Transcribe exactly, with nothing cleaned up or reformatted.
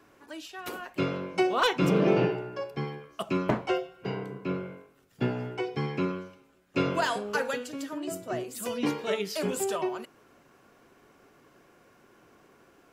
Shot. What? Oh. Well, I went to Tony's place. Tony's place. It was dawn.